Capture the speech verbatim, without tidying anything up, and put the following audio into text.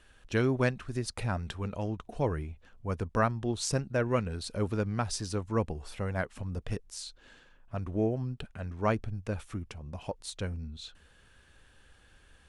Joe went with his can to an old quarry where the brambles sent their runners over the masses of rubble thrown out from the pits, and warmed and ripened their fruit on the hot stones.